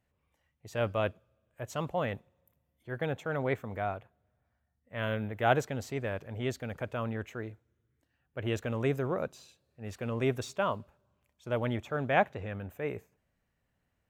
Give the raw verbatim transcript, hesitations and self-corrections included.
He said, but at some point, you're going to turn away from God. And God is going to see that, and he is going to cut down your tree. But he is going to leave the roots, and he's going to leave the stump, so that when you turn back to him in faith,